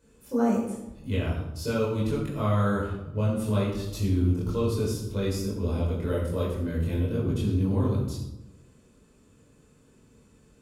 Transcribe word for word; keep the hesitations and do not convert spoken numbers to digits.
Flights. Yeah, so we took our one flight to the closest place that will have a direct flight from Air Canada, which is New Orleans.